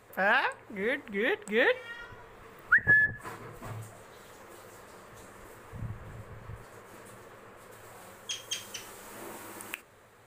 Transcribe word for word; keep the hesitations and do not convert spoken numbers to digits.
Ah, good, good, good.